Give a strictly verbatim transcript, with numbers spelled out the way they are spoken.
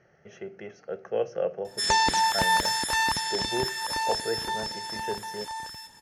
initiatives across uh, property in China to boost operational efficiency